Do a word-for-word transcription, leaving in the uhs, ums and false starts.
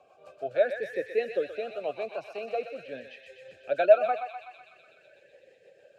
O resto é setenta, oitenta, noventa, cem, daí por diante. A galera vai...